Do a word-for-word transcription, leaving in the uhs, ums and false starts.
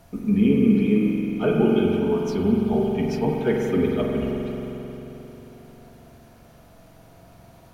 Neben den Albuminformationen auch die Songtexte mit abgedruckt.